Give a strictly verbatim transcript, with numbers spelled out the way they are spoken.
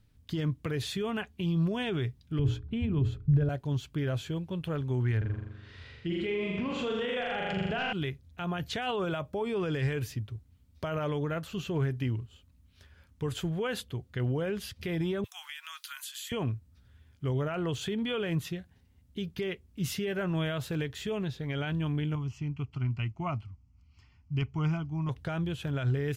quien presiona y mueve los hilos de la conspiración contra el gobierno, y que incluso llega a quitarle a Machado el apoyo del ejército para lograr sus objetivos. Por supuesto que Wells quería un gobierno de transición, lograrlo sin violencia y que hiciera nuevas elecciones en el año mil novecientos treinta y cuatro, después de algunos cambios en las leyes